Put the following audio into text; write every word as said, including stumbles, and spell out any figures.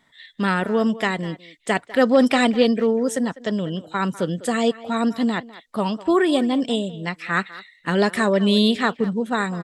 มาร่วมกันจัดกระบวนการเรียนรู้สนับสนุนความสนใจความถนัดของผู้เรียนนั่นเองนะคะเอาละค่ะวันนี้ค่ะคุณผู้ฟัง